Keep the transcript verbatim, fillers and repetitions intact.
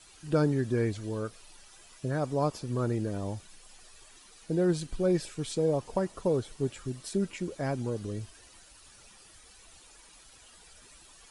done your day's work and have lots of money now, and there is a place for sale quite close which would suit you admirably.